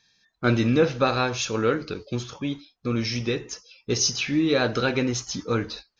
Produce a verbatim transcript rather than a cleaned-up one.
Un des neuf barrages sur l'Olt construits dans le județ est situé à Drăgănești-Olt.